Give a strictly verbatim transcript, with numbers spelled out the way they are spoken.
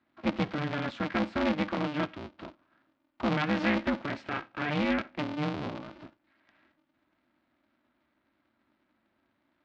I titoli delle sue canzoni dicono già tutto, come ad esempio questa A Year in New World.